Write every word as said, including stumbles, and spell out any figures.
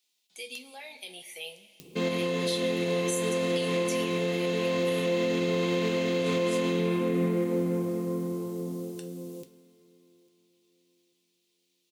Did you learn anything in English since being to you?